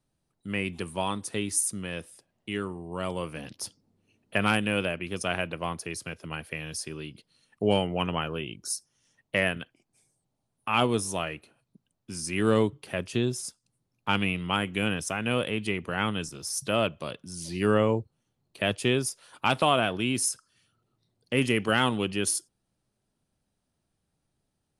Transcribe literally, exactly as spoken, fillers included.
made Devontae Smith irrelevant. And I know that because I had Devontae Smith in my fantasy league. Well, in one of my leagues. And I was like, zero catches. I mean, my goodness. I know A J Brown is a stud, but zero catches. I thought at least A J Brown would just